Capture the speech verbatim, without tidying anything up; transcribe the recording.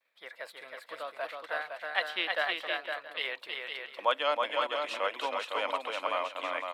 Érkeztünk kutatás után, egy héten értjük. A magyar, magyar, magyar sajtó most folyamatosan